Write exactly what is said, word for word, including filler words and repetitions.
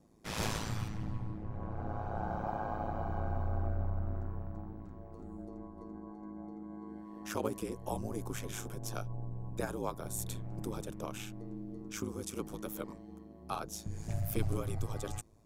সবাইকে অমর একুশের শুভেচ্ছা। তেরো আগস্ট দু হাজার দশ শুরু হয়েছিল ভূত এফ এম। আজ ফেব্রুয়ারি দু হাজার